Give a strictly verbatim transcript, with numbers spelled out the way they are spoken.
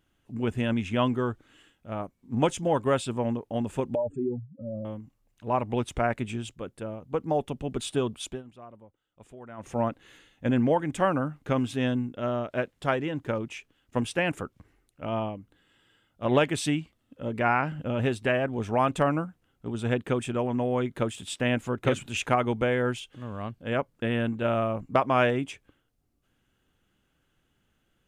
with him. He's younger, uh, much more aggressive on the on the football field. Um, a lot of blitz packages, but uh, but multiple, but still spins out of a, a four down front. And then Morgan Turner comes in uh, at tight end coach from Stanford, um, a legacy uh, guy. Uh, his dad was Ron Turner, who was the head coach at Illinois, coached at Stanford, coached yep. with the Chicago Bears. Oh, Ron. Yep, and uh, about my age.